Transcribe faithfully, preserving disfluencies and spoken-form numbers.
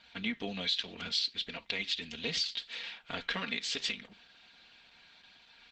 A new bullnose tool has, has been updated in the list. Uh, currently it's sitting